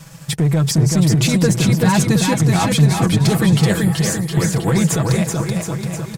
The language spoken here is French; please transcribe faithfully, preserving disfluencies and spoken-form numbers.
Pickups and seems the cheapest, cheapest, fastest shipping options for different carriers with the rates update.